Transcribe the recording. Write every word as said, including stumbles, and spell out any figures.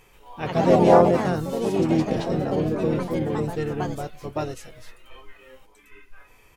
Akademia honetan, zuri ikasten lagunduko dizun boluntariren bat topa dezakezu.